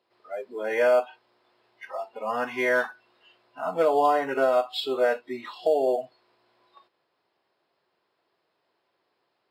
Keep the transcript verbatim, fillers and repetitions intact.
Right leg up, drop it on here. Now I'm going to line it up so that the hole